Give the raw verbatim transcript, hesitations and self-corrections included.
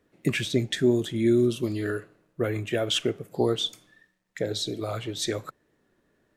interesting tool to use when you're writing JavaScript, of course, because it allows you to see how